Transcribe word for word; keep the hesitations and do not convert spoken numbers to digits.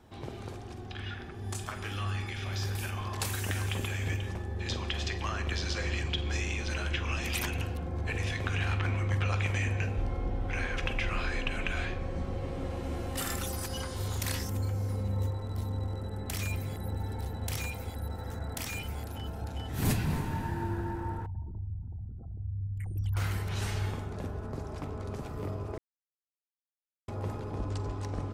I'd be lying if I said no harm could come to David. His autistic mind is as alien to me as an actual alien. Anything could happen when we plug him in. But I have to try, don't I?